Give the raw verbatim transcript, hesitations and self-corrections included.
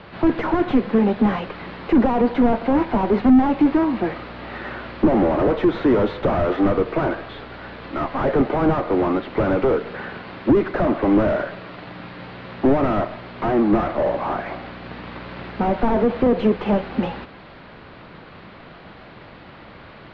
We're tortured through it at night to guide us to our forefathers when life is over. No, Morna, what you see are stars and other planets. Now, I can point out the one that's planet Earth. We've come from there. Morna, I'm not all high. My father said you'd take me.